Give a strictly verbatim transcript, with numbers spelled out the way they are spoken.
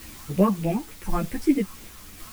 Roqueban pour un petit dépôt.